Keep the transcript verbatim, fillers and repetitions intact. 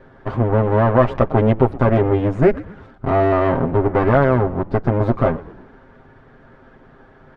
ваш такой неповторимый язык благодаря вот этой музыкальной.